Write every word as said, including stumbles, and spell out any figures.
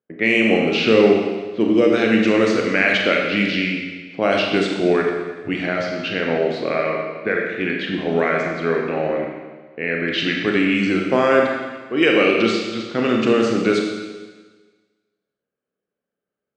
the game, on the show. So we'd love to have you join us at mash dot g g slash discord. We have some channels uh, dedicated to Horizon Zero Dawn, and they should be pretty easy to find. But yeah, but just, just come in and join us in the Discord.